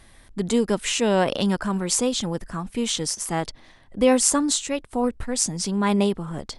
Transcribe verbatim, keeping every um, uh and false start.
The Duke of Shi, in a conversation with Confucius, said, "There are some straightforward persons in my neighborhood.